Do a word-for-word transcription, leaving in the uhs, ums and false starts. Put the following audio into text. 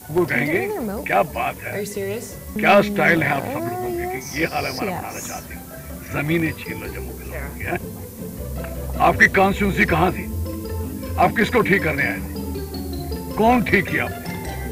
उठेंगे, क्या बात है, क्या स्टाइल है आप सब लोगों के, ये हाल हमारा बनाना चाहते हैं, जमीनें छीन लो जम्मू के लोगों की। आपकी कॉन्स्टिट्यूंसी कहाँ थी, आप किसको ठीक करने आए थे, कौन ठीक किया आपने?